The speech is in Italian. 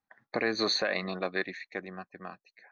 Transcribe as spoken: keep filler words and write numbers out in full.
Preso sei nella verifica di matematica.